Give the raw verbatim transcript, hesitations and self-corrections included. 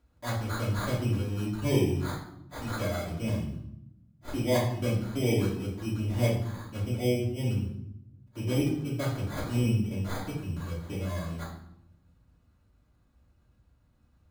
After some hesitantly posed, he got out again. He walked them forward with drooping head like an old woman. The weight of the bucket leaned and stiffened her thin arms.